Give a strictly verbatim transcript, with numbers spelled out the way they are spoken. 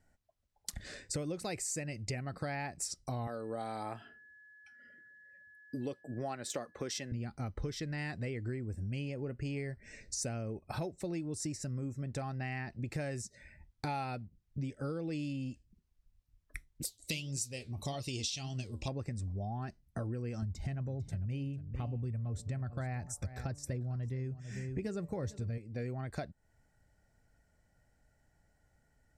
So it looks like Senate Democrats are uh, look want to start pushing the uh, pushing that. They agree with me, it would appear. So hopefully we'll see some movement on that, because uh, the early things that McCarthy has shown that Republicans want are really untenable to me, probably to most Democrats, the cuts they want to do. Because, of course, do they, do they want to cut